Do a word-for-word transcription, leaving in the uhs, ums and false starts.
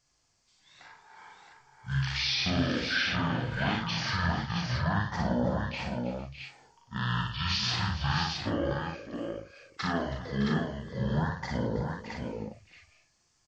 Cargo Records.